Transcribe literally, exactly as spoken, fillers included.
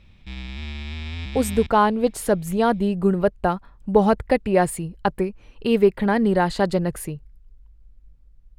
ਉਸ ਦੁਕਾਨ ਵਿੱਚ ਸਬਜ਼ੀਆਂ ਦੀ ਗੁਣਵੱਤਾ ਬਹੁਤ ਘਟੀਆ ਸੀ ਅਤੇ ਇਹ ਵੇਖਣਾ ਨਿਰਾਸ਼ਾਜਨਕ ਸੀ।